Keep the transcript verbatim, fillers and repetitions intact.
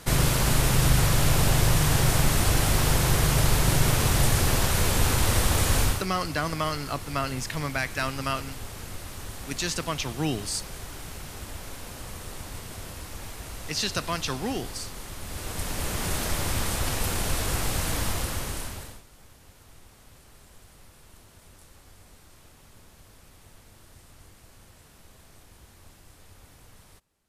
The mountain, down the mountain, up the mountain. He's coming back down the mountain with just a bunch of rules. It's just a bunch of rules.